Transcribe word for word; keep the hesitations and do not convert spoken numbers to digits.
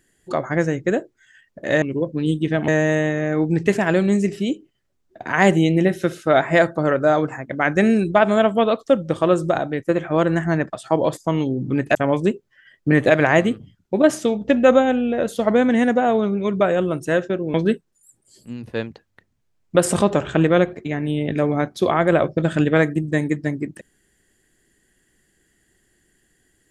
او حاجه زي كده. آه، نروح ونيجي فاهم، آه، وبنتفق عليه وننزل فيه عادي، نلف في احياء القاهره. ده اول حاجه. بعدين بعد ما نعرف بعض اكتر ده خلاص بقى بيبتدي الحوار ان احنا نبقى اصحاب اصلا وبنتقابل، فاهم قصدي؟ بنتقابل عادي وبس، وبتبدا بقى الصحوبيه من هنا بقى، ونقول بقى يلا نسافر وقصدي. امم فهمت. بس خطر، خلي بالك يعني لو هتسوق عجله او كده خلي بالك جدا جدا جدا.